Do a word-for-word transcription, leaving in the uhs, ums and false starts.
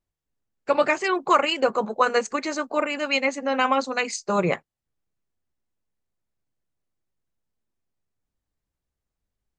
Como que hacen un corrido, como cuando escuchas un corrido viene siendo nada más una historia.